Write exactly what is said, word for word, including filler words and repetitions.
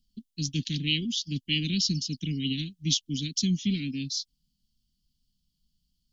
els de carreus de pedra sense treballar disposats en filades.